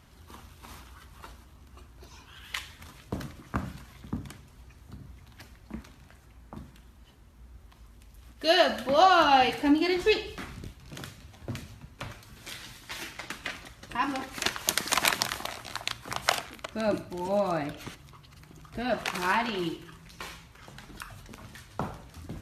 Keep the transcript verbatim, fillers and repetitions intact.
Good boy. Come get a treat. Pablo. Good boy. Good potty.